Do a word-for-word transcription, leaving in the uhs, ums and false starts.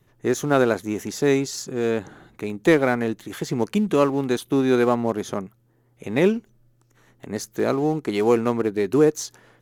Es una de las dieciséis eh, que integran el trigésimo quinto álbum de estudio de Van Morrison. En él, en este álbum, que llevó el nombre de Duets,